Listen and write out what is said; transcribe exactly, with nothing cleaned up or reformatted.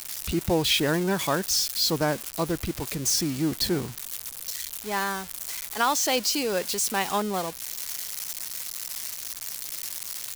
people sharing their hearts so that other people can see you too. Yeah. And I'll say too, just my own little